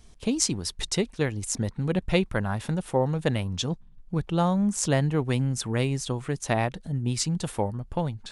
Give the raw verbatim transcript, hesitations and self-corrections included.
Casey was particularly smitten with a paper knife in the form of an angel, with long, slender wings raised over its head and meeting to form a point.